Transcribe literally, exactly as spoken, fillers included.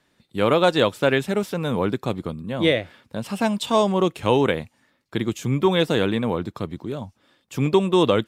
여러 가지 역사를 새로 쓰는 월드컵이거든요. 예. 사상 처음으로 겨울에 그리고 중동에서 열리는 월드컵이고요. 중동도 넓,